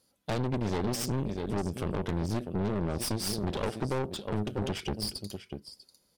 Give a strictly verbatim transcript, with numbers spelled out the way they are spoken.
Einige dieser Listen wurden von organisierten Neonazis mit aufgebaut und unterstützt.